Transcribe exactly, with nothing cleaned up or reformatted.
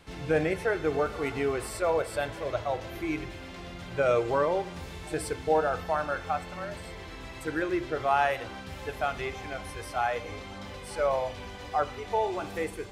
The nature of the work we do is so essential to help feed the world, to support our farmer customers, to really provide the foundation of society. So our people, when faced with